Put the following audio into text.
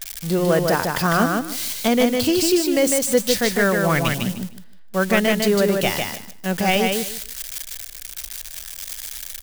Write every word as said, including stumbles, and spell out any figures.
doula dot com. And in, in case, case you missed, missed the, the trigger, trigger warning, warning, we're going to do, do it again. again. Okay? okay?